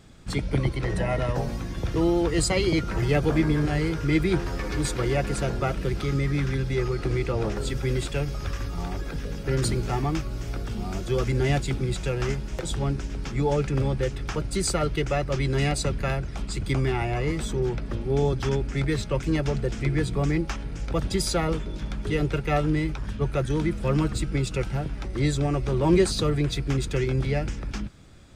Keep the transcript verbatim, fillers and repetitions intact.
Check करने के लिए जा रहा हूँ। तो ऐसा ही एक भैया को भी मिलना है, मे बी उस भैया के साथ बात करके may be will be able to meet our chief minister Prem Singh Tamang, जो अभी नया चीफ मिनिस्टर है। Just want you all to know that पच्चीस साल के बाद अभी नया सरकार सिक्किम में आया है। सो वो जो previous talking about that previous government पच्चीस साल के अंतरकाल में लोग का जो भी फॉर्मर चीफ मिनिस्टर था, he is one of the longest serving chief minister in India.